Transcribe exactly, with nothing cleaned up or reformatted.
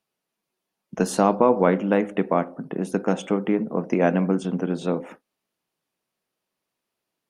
The Sabah Wildlife Department is the custodian of the animals in the reserve.